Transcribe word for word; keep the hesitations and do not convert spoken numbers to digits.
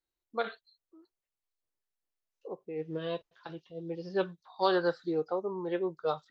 but okay, मैं खाली time में जैसे जब बहुत ज़्यादा फ्री होता हूँ तो मेरे को ग्राफ़िक